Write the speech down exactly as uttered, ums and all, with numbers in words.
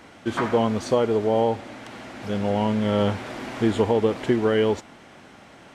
This will go on the side of the wall, then along uh, these will hold up two rails.